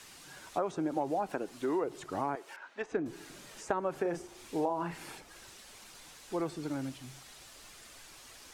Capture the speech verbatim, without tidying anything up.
I also met my wife at it. Do it. It's great. Listen, Summerfest, life. What else was I going to mention?